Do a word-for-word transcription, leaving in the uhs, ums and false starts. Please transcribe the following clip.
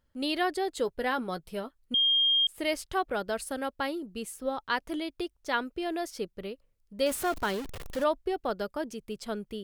ନୀରଜ ଚୋପ୍ରା ମଧ୍ୟ ଶ୍ରେଷ୍ଠ ପ୍ରଦର୍ଶନ ପାଇଁ ବିଶ୍ୱ ଆଥଲେଟିକ୍ ଚାମ୍ପିଅନଶିପ୍‌ରେ ଦେଶ ପାଇଁ ରୌପ୍ୟ ପଦକ ଜିତିଛନ୍ତି ।